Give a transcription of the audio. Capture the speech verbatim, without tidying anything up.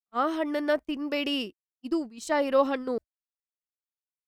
ಆ ಹಣ್ಣನ್ನ ತಿನ್ಬೇಡಿ. ಇದು ವಿಷ ಇರೋ ಹಣ್ಣು.